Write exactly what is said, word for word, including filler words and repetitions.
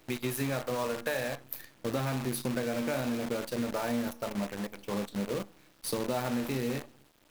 మీకు ఈజీగా అర్థం అవ్వాలంటే ఉదాహరణ తీసుకుంటే కనుక నేను ఒక చిన్న డ్రాయింగ్ వేస్తాను అనమాట అండి. ఇక్కడ చూడొచ్చు మీరు. సో ఉదాహరణకి